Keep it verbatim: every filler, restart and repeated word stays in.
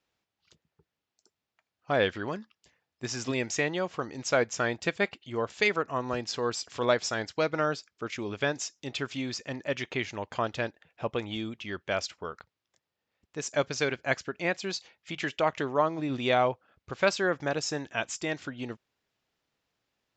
Hi everyone, this is Liam Sanyo from Inside Scientific, your favorite online source for life science webinars, virtual events, interviews, and educational content helping you do your best work. This episode of Expert Answers features Doctor Rongli Liao, Professor of Medicine at Stanford University.